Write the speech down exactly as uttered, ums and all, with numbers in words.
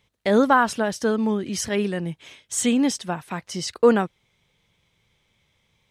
advarsler afsted mod israelerne. Senest var faktisk under